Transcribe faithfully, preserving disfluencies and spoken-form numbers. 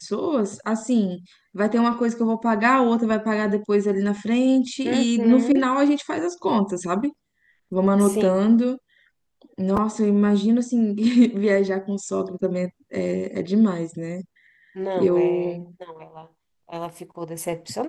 pessoas, assim, vai ter uma coisa que eu vou pagar, a outra vai pagar depois ali na frente, e no Uhum. final a gente faz as contas, sabe? Vamos Sim. anotando. Nossa, eu imagino assim, viajar com sogra também é, é demais, né? Não, é. Eu. Não, ela, ela ficou decepcionada.